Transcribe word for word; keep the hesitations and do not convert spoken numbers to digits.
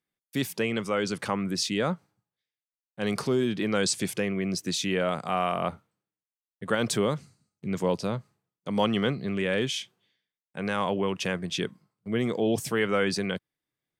fifteen of those have come this year. And included in those fifteen wins this year are a Grand Tour in the Vuelta, a Monument in Liège, and now a World Championship. Winning all three of those in a